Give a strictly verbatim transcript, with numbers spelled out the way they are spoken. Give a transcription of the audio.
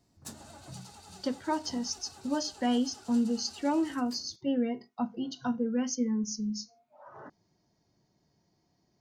The protest was based on the strong house spirit of each of the residences.